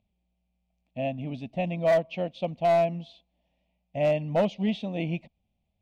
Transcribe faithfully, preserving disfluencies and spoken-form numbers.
And he was attending our church sometimes. And most recently, he